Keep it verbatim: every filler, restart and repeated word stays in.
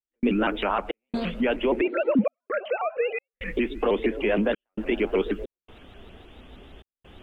मिलना चाहते हैं या जो भी इस प्रोसेस के अंदर के प्रोसेस